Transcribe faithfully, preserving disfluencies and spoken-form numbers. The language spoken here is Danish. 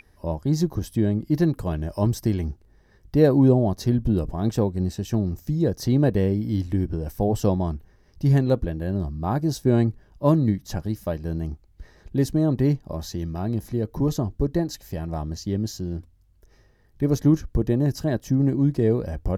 og risikostyring i den grønne omstilling. Derudover tilbyder brancheorganisationen fire temadage i løbet af forsommeren. De handler blandt andet om markedsføring og ny tarifvejledning. Læs mere om det og se mange flere kurser på Dansk Fjernvarmes hjemmeside. Det var slut på denne treogtyvende udgave af podcast.